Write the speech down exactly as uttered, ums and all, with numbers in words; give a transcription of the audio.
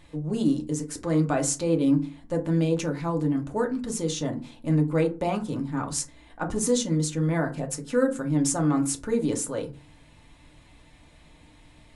We is explained by stating that the Major held an important position in the great banking house, a position Mister Merrick had secured for him some months previously.